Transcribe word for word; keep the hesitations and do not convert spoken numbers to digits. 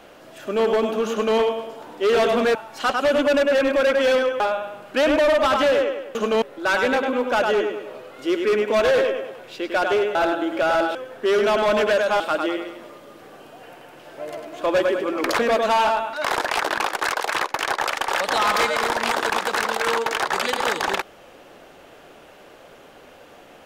শুনো বন্ধু শুনো, এই অধমের ছাত্র জীবনে প্রেম করে কেউ, প্রেম বড় বাজে, শুনো লাগে না কোনো কাজে, যে প্রেম করে সে কাঁদে কাল বিকাল, পেও না মনে ব্যথা সাজে। সবাইকে ধন্যবাদ। কথা কত আবেগ